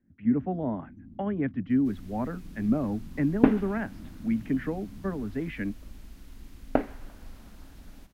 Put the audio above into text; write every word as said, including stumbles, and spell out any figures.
Beautiful lawn. All you have to do is water and mow, and they'll do the rest. Weed control, fertilization,